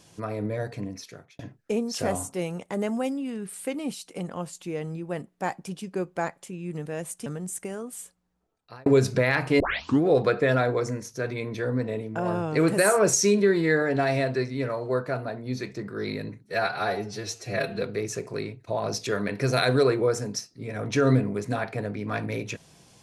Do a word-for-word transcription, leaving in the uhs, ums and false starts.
my American instruction. Interesting. So, and then when you finished in Austria and you went back, did you go back to university? German skills? I was back in school, but then I wasn't studying German anymore. Oh, it was that was senior year, and I had to, you know, work on my music degree, and I just had to basically pause German because I really wasn't, you know, German was not going to be my major.